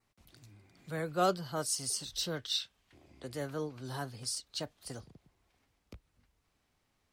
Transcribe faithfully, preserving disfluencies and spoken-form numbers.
Where God has his church, the devil will have his chapel.